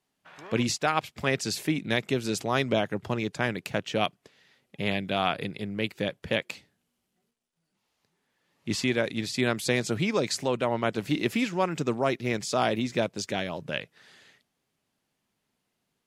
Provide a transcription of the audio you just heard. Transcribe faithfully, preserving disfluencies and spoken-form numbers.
But he stops, plants his feet, and that gives this linebacker plenty of time to catch up and uh, and, and make that pick. You see that? You see what I'm saying? So he like slowed down momentum. If, he, if he's running to the right hand side, he's got this guy all day.